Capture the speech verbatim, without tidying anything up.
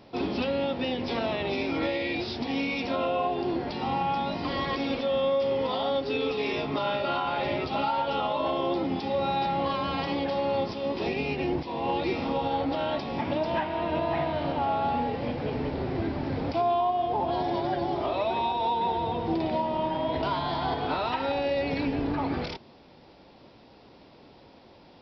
Serpentine erase me, go on to go on to live my life alone. While I'm also waiting for you all my life. Oh, oh, oh, I